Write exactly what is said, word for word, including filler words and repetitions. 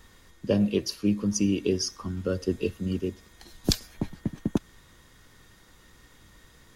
Then its frequency is converted if needed.